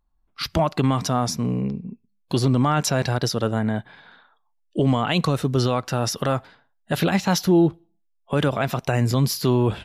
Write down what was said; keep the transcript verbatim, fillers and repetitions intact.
Sport gemacht hast, eine gesunde Mahlzeit hattest oder deine Oma Einkäufe besorgt hast oder ja, vielleicht hast du heute auch einfach deinen sonst so